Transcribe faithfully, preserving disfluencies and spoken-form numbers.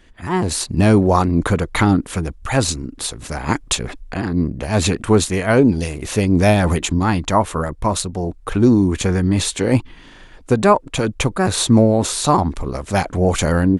As no one could account for the presence of that, and as it was the only thing there which might offer a possible clue to the mystery, the doctor took a small sample of that water and